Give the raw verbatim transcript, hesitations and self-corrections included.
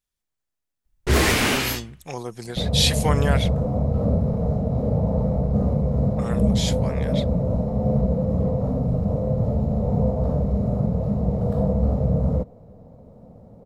Hmm, olabilir. Şifonyer. Pardon, şifonyer.